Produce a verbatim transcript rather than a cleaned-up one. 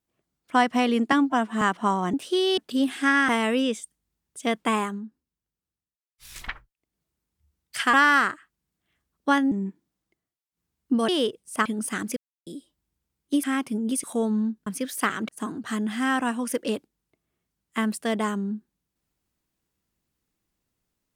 พลอยไพลินตั้งประภาพรที่ที่ห้าปารีสเจอแตมคาร่าวันบทที่สามถึงสามสิบสี่ ยี่สิบห้าถึงยี่สิบคมสามสิบสามถึงสองพันห้าร้อยหกสิบเอ็ดอัมสเตอร์ดัม